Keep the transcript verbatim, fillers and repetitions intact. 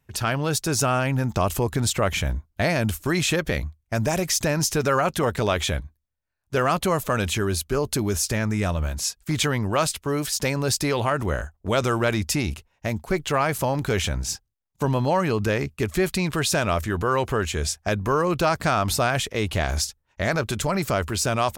Timeless design and thoughtful construction, and free shipping, and that extends to their outdoor collection. Their outdoor furniture is built to withstand the elements, featuring rust-proof stainless steel hardware, weather-ready teak, and quick-dry foam cushions. For Memorial Day, get fifteen percent off your Burrow purchase at burrow dot com slash acast, and up to twenty-five percent off